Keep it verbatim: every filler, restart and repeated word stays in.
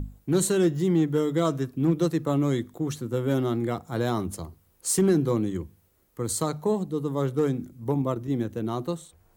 Nëse regjimi i Beogradit nuk do t'i pranojë kushtet e vëna nga Aleanca, si mendoni ju? Për sa kohë do të vazhdojnë bombardimet e NATO-s?